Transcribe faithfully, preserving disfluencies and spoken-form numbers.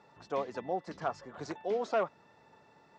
Store is a multitasker because it also